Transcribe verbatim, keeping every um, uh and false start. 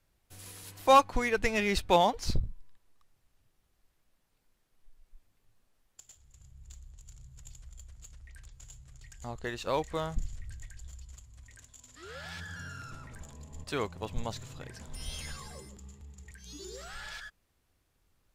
Fuck hoe je dat ding respawnt. Oké, okay, die is open. Tuurlijk, ik was mijn masker vergeten.